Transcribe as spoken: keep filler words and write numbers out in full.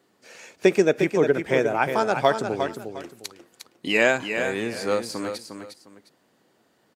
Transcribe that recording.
Thinking that people Thinking are going to pay that. I find that hard to believe. Yeah, yeah, it is uh, some.